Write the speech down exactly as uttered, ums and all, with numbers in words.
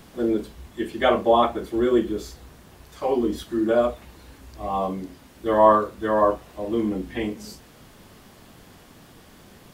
and it's, if you got a block that's really just totally screwed up, um, there are there are aluminum paints